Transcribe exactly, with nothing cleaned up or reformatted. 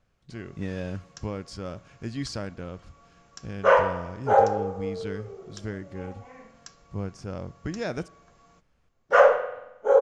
too. Yeah. But uh, you signed up, and uh, yeah, did a little Weezer. It was very good. But uh, but yeah, that's